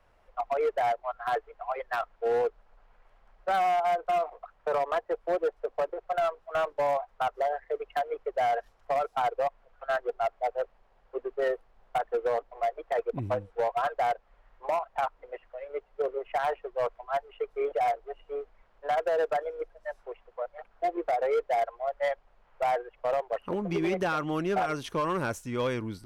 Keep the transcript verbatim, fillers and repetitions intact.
هزینه‌های درمان، هزینه‌های نخود و از غرامت خود استفاده کنم، اونم با مبلغ خیلی کمی که در سال پرداخت میکنن، یه مبلغ حدود صد هزار تومانی که اگه بخواید واقعا در ماه تقسیمش کنیم یه چیز حدود هشت هزار تومان میشه که هیچ ارزشی نداره، ولی میتونه پشتیبانی خوبی برای درمان ورزشکاران باشه. اون بیمه درمانی ورزشکاران هستی آقای روز